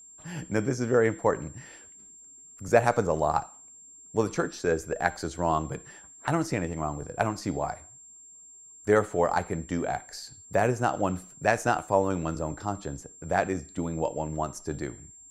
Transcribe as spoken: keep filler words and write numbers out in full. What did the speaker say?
Now, this is very important because that happens a lot. Well, the church says that X is wrong, but I don't see anything wrong with it. I don't see Y. Therefore, I can do X. That is not one, that's not following one's own conscience. That is doing what one wants to do.